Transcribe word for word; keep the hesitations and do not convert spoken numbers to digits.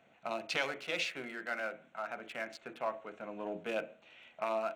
uh, Taylor Kish, who you're going to uh, have a chance to talk with in a little bit. Uh,